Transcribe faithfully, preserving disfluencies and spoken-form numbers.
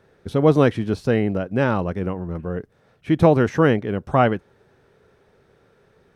So it wasn't like she's just saying that now, like I don't remember it. She told her shrink in a private